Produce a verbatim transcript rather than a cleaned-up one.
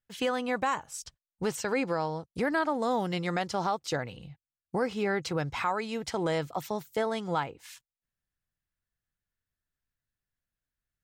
feeling your best. With Cerebral, you're not alone in your mental health journey. We're here to empower you to live a fulfilling life.